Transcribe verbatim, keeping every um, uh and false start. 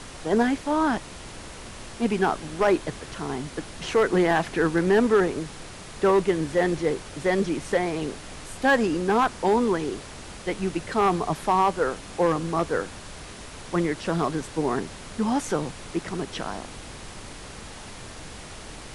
Then I thought, maybe not right at the time, but shortly after, remembering Dogen Zenji, Zenji saying, study not only that you become a father or a mother when your child is born, you also become a child.